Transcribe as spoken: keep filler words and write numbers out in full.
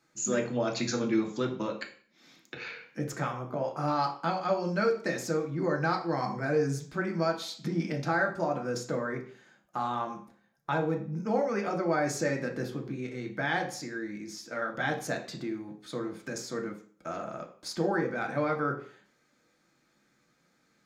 It's like watching someone do a flip book. It's comical. Uh, I, I will note this. So you are not wrong. That is pretty much the entire plot of this story. Um, I would normally otherwise say that this would be a bad series or a bad set to do sort of this sort of uh, story about. However,